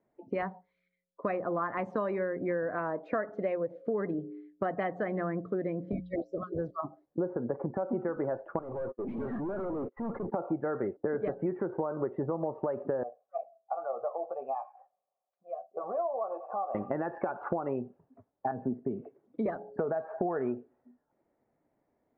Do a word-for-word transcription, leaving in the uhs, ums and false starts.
Yeah, quite a lot. I saw your your uh, chart today with forty, but that's, I know, including futures ones as well. Listen, the Kentucky Derby has twenty horses. There's literally two Kentucky Derbies. There's yeah. the futures one, which is almost like the, I don't know, the opening act. Yeah. The real one is coming, and that's got twenty as we speak. Yeah. So that's forty.